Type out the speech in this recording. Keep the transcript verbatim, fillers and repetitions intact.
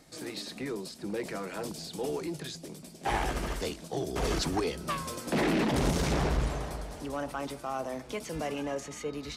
These skills to make our hunts more interesting. They always win. You want to find your father? Get somebody who knows the city to